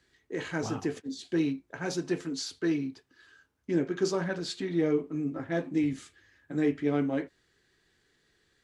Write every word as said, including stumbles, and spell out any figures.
it has wow. a different speed, has a different speed, you know, because I had a studio and I had Neve, an A P I mic.